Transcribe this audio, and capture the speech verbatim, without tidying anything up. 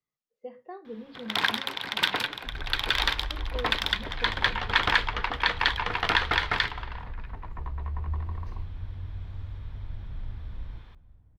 Certains demi-généraux